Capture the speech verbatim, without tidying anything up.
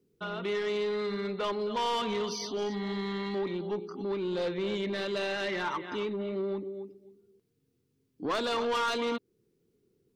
عند الله الصم البكم الذين لا يعقلون ولو علم